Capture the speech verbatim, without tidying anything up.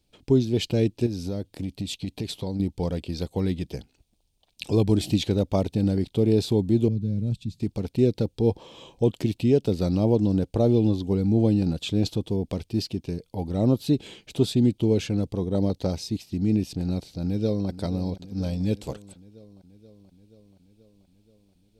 по извештаите за критички текстуални пораки за колегите. Лабористичката партија на Викторија се обидува да ја расчисти партијата по откритијата за наводно неправилно зголемување на членството во партиските ограноци, што се имитуваше на програмата шестдесет Minutes минатата недела на каналот Nine Network.